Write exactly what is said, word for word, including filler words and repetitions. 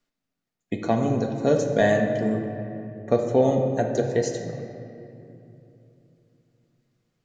becoming the first band to perform at the festival.